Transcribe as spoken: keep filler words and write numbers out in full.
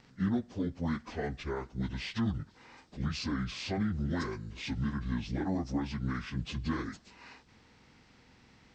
inappropriate contact with a student. Police say Sonny Nguyen submitted his letter of resignation today.